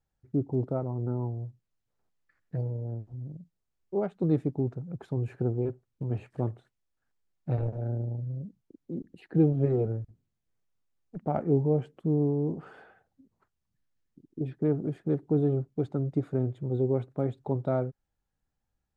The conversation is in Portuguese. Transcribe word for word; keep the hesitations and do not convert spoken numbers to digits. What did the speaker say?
dificultar ou não. eh, eu acho que não dificulta a questão de escrever, mas pronto. eh, escrever, epá, eu gosto. Eu escrevo, eu escrevo coisas bastante diferentes, mas eu gosto mais de contar